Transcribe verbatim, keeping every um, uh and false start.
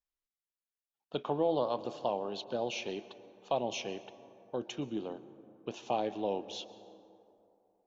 The corolla of the flower is bell-shaped, funnel-shaped, or tubular, with five lobes.